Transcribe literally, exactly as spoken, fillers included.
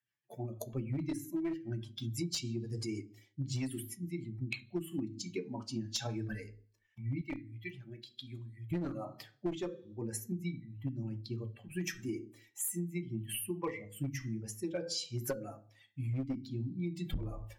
고바 유디 성을 상하기 기지치 예배다지 제수 신질리 공기 고수의 찌개 먹지는 차유버래 유디 유들 향하기 기용 유디나가 고자 보고라 신지 유디나가 기가 톱수 주디 신질리 수버랑 순충이가 세라 치자라 유디 기용 인지 돌아